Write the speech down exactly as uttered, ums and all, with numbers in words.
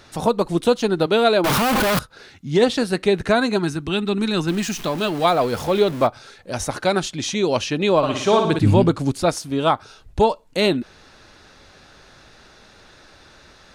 לפחות בקבוצות שנדבר עליהם אחר כך, יש איזה קייד קנינגהאם, איזה ברנדון מילר, זה מישהו שאתה אומר, וואלה, הוא יכול להיות השחקן השלישי או השני או הראשון בטבעו בקבוצה סבירה. פה אין.